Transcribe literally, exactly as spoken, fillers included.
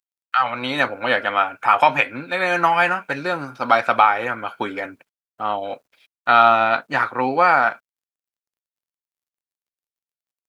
อ่าวันนี้เนี่ยผมก็อยากจะมาถามความเห็นเล็กๆน้อยๆเนาะเป็นเรื่องสบายๆที่เรามาคุยกันเอาอ่าอยากรู้ว่า